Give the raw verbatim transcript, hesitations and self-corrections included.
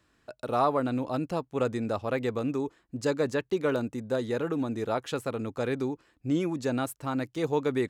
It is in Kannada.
ರಾವಣನು ಅಂತಃಪುರದಿಂದ ಹೊರಗೆ ಬಂದು ಜಗಜಟ್ಟಿಗಳಂತಿದ್ದ ಎರಡು ಮಂದಿ ರಾಕ್ಷಸರನ್ನು ಕರೆದು ನೀವು ಜನಸ್ಥಾನಕ್ಕೇ ಹೋಗಬೇಕು.